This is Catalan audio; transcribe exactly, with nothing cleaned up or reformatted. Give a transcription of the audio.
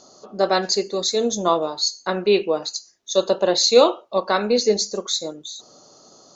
davant situacions noves, ambigües, sota pressió o canvis d'instruccions.